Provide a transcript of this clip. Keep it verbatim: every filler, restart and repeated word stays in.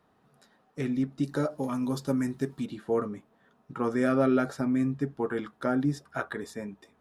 Elíptica o angostamente piriforme, rodeada laxamente por el cáliz acrescente.